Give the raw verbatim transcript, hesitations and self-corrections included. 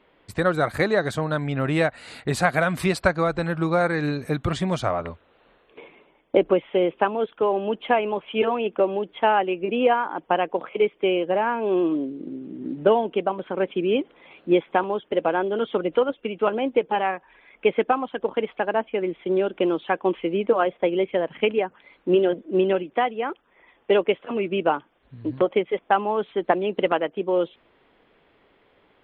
cristianos de Argelia, que son una minoría, esa gran fiesta que va a tener lugar el, el próximo sábado? Eh, pues eh, estamos con mucha emoción y con mucha alegría para acoger este gran don que vamos a recibir, y estamos preparándonos, sobre todo espiritualmente, para que sepamos acoger esta gracia del Señor que nos ha concedido a esta iglesia de Argelia, minoritaria, pero que está muy viva. Uh-huh. Entonces estamos eh, también preparativos